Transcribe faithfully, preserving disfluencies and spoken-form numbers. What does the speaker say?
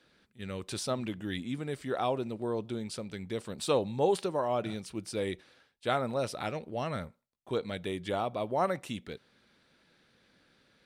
you know, to some degree, even if you're out in the world doing something different. So most of our audience would say, John and Les, I don't want to quit my day job. I want to keep it.